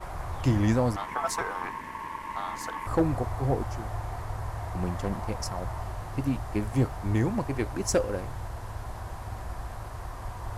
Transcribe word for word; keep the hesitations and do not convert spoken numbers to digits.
Kỳ lý do gì không có cơ hội truyền của mình cho những thế hệ sau. Thế thì cái việc nếu mà cái việc biết sợ đấy